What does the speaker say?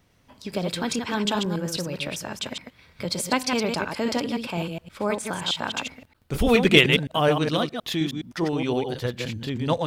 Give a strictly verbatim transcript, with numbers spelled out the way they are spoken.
You get a twenty pound John Lewis or Waitrose voucher. Go to spectator.co.uk forward slash voucher. Before we begin, I would like to draw your attention to not